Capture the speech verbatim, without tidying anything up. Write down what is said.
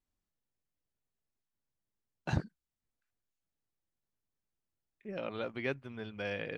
يا لا بجد من الم...